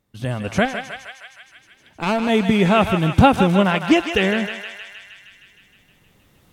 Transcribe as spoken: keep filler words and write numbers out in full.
down the track. I may be huffing and puffing when I get there,